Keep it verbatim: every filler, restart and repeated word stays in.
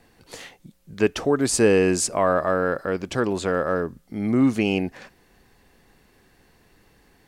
the tortoises are, are, or the turtles are, are moving